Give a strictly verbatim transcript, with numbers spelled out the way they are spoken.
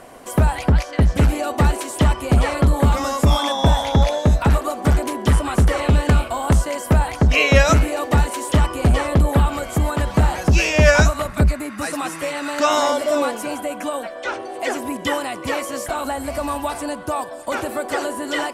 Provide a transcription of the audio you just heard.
Biggie, your body, she swat, can handle. I'm a two on the back. I pop a brick and be boosting my stamina. Oh, shit's fat. Yeah. Biggie, your body, she swat, can handle. I'm a two on the back. Yeah. I pop a brick and be boosting my stamina. Look at my jeans, they glow. It just be doing that dancing stuff. Like, look, I'm watching the dog. All different colors, it look like